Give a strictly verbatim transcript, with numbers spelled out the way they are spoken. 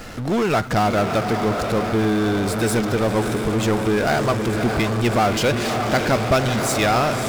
Ogólna kara dla tego, kto by zdezerterował, kto powiedziałby, a ja mam to w dupie, nie walczę. Taka banicja